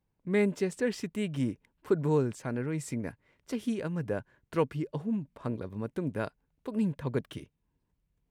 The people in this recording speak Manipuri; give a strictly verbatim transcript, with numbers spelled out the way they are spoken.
ꯃꯦꯟꯆꯦꯁꯇꯔ ꯁꯤꯇꯤꯒꯤ ꯐꯨꯠꯕꯣꯜ ꯁꯥꯟꯅꯔꯣꯏꯁꯤꯡꯅ ꯆꯍꯤ ꯑꯃꯗ ꯇ꯭ꯔꯣꯐꯤ ꯑꯍꯨꯝ ꯐꯪꯂꯕ ꯃꯇꯨꯡꯗ ꯄꯨꯛꯅꯤꯡ ꯊꯧꯒꯠꯈꯤ ꯫